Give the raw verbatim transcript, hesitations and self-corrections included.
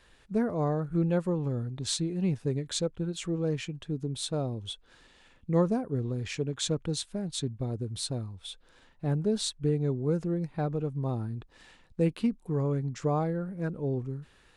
There are who never learn to see anything except in its relation to themselves, nor that relation except as fancied by themselves, and this being a withering habit of mind, they keep growing drier and older,